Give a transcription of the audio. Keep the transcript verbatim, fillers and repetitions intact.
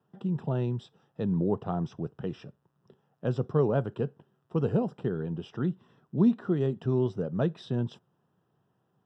tracking claims, and more times with patient. As a pro advocate for the healthcare industry, we create tools that make sense